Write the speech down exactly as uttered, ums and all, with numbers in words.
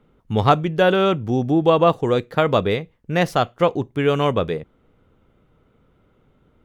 মহাবিদ্যালয়ত বুবু বাবা সুৰক্ষাৰ বাবে নে ছাত্ৰ উৎপীড়নৰ বাবে